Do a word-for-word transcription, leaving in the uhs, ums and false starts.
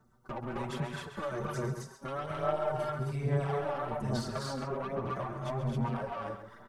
Combination of uh, yeah, this is